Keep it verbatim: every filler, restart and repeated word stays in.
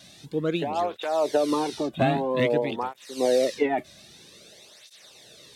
Pomeriggio. Ciao, ciao, ciao Marco, ciao eh, Massimo e, e a